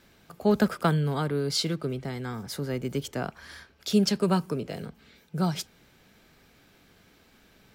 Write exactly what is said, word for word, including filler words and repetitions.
光沢感のあるシルクみたいな素材でできた巾着バッグみたいなが